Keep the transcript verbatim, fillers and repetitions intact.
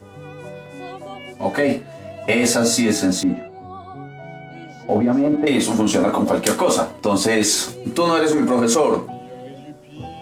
¿Ok? Es así de sencillo. Obviamente eso funciona con cualquier cosa. Entonces, tú no eres mi profesor.